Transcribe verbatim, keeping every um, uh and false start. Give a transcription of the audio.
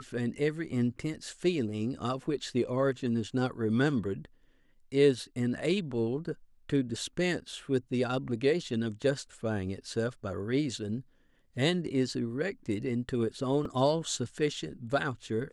and every intense feeling of which the origin is not remembered is enabled to dispense with the obligation of justifying itself by reason, and is erected into its own all-sufficient voucher